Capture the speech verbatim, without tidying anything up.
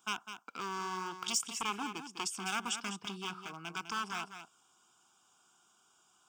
Кристофера любит, то есть она рада, что он приехал, она готова